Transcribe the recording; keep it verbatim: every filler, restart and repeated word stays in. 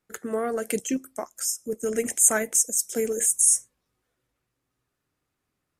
worked more like a jukebox with the linked sites as playlists.